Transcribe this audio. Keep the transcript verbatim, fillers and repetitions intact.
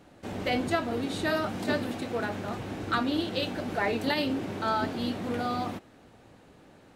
त्यांच्या भविष्याच्या दृष्टिकोनातून आम्ही एक गाईडलाईन ही पूर्ण